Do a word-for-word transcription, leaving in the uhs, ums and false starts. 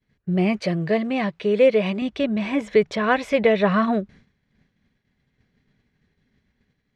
मैं जंगल में अकेले रहने के महज़ विचार से डर रहा हूँ।